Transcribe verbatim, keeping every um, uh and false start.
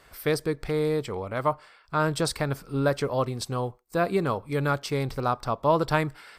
Facebook page or whatever, and just kind of let your audience know that, you know, you're not chained to the laptop all the time.